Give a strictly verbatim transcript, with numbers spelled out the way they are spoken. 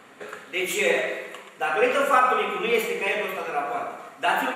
Deci, datorită faptului că nu este caietul ăsta de raport, dați-l